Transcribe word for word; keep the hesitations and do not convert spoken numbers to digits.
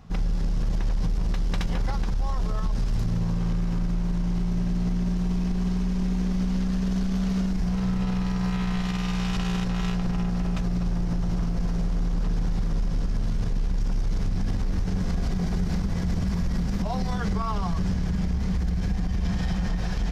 Here comes Marlboro. Homeward bound.